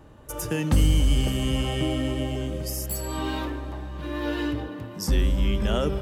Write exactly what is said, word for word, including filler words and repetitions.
نیست زینب